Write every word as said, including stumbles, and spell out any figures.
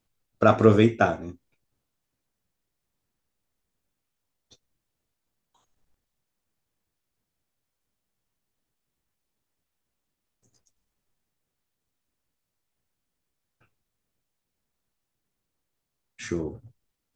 para aproveitar, né? Show.